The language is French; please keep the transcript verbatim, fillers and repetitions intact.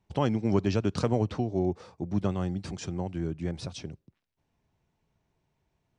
Et nous, on voit déjà de très bons retours au, au bout d'un an et demi de fonctionnement du, du M-Search chez nous.